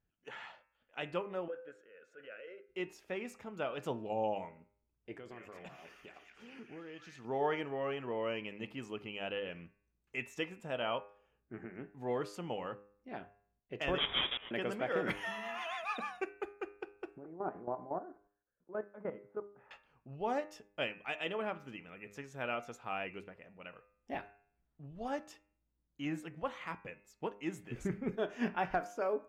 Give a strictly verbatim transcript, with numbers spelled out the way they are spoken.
I don't know what this is. So yeah, it, its face comes out. It's a long. It goes on for a while. Yeah, where it's just roaring and roaring and roaring, and Nikki's looking at it, and it sticks its head out, mm-hmm. roars some more. Yeah, it and, and it goes back in. What do you want? You want more? Like, okay, so what? I, I know what happens to the demon. Like, it sticks its head out, says hi, goes back in, whatever. Yeah. What is like? What happens? What is this? I have so